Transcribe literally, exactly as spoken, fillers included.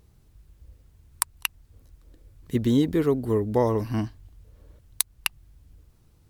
Bibinyi bi regoro bɔɔlo ho.